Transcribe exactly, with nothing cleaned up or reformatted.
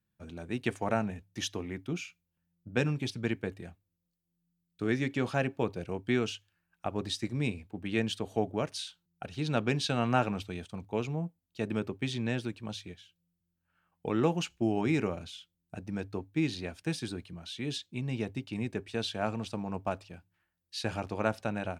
δηλαδή, και φοράνε τη στολή τους, μπαίνουν και στην περιπέτεια. Το ίδιο και ο Χάρι Πότερ, ο οποίος από τη στιγμή που πηγαίνει στο Hogwarts αρχίζει να μπαίνει σε έναν άγνωστο για αυτόν κόσμο και αντιμετωπίζει νέες δοκιμασίες. Ο λόγος που ο ήρωας αντιμετωπίζει αυτές τις δοκιμασίες είναι γιατί κινείται πια σε άγνωστα μονοπάτια, σε χαρτογράφητα νερά.